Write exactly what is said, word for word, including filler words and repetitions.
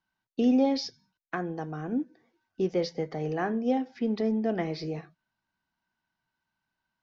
Illes Andaman i des de Tailàndia fins a Indonèsia.